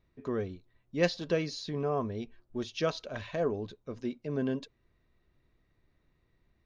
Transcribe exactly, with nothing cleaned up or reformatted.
Agree. Yesterday's tsunami was just a herald of the imminent